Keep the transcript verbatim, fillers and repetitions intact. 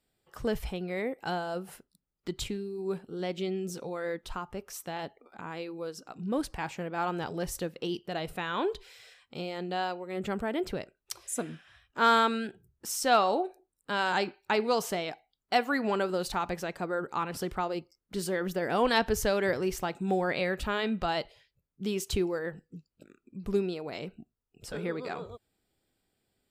cliffhanger of the two legends or topics that I was most passionate about on that list of eight that I found. And uh, we're going to jump right into it. Awesome. Um, so uh, I, I will say every one of those topics I covered honestly probably deserves their own episode or at least like more airtime. But these two were blew me away. So here we go.